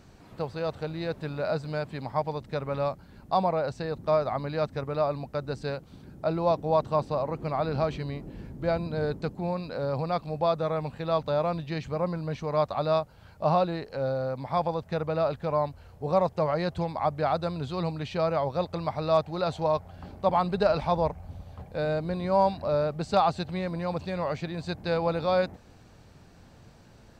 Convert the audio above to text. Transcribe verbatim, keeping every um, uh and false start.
توصيات خلية الأزمة في محافظة كربلاء، أمر السيد قائد عمليات كربلاء المقدسة اللواء قوات خاصة الركن علي الهاشمي بأن تكون هناك مبادرة من خلال طيران الجيش برمي المنشورات على أهالي محافظة كربلاء الكرام، وغرض توعيتهم بعدم نزولهم للشارع وغلق المحلات والأسواق. طبعا بدأ الحظر من يوم بالساعة ستمئة من يوم اثنين وعشرين ستة ولغاية